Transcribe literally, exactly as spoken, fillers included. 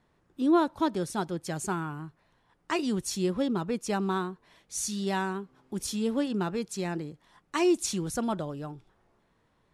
因为我看到啥就食啥啊。啊，有饲的花嘛要食吗？是啊，有饲的花伊嘛要食咧。啊，伊饲有什么路用？